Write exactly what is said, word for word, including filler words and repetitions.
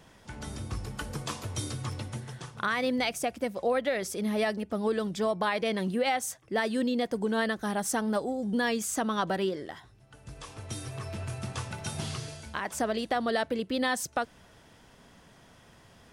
Anim na executive orders inihayag ni Pangulong Joe Biden ng U S, layunin na tugunan ang kaharasang nauugnay sa mga baril. At sa balita mula Pilipinas, pag